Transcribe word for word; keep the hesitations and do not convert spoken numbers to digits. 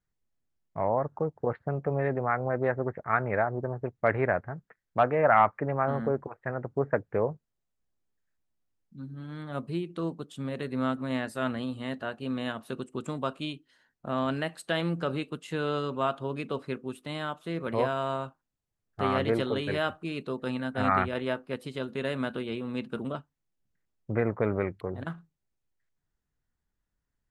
और कोई क्वेश्चन तो मेरे दिमाग में अभी ऐसा कुछ आ नहीं रहा, अभी तो मैं सिर्फ पढ़ ही रहा था। बाकी अगर आपके दिमाग में कोई हम्म क्वेश्चन है तो पूछ सकते हो। हम्म, अभी तो कुछ मेरे दिमाग में ऐसा नहीं है ताकि मैं आपसे कुछ पूछूं। बाकी नेक्स्ट टाइम कभी कुछ बात होगी तो फिर पूछते हैं आपसे। ओ, बढ़िया हाँ तैयारी चल बिल्कुल रही है बिल्कुल। आपकी, तो कहीं ना कहीं हाँ तैयारी आपकी अच्छी चलती रहे, मैं तो यही उम्मीद करूंगा। बिल्कुल बिल्कुल। है ना।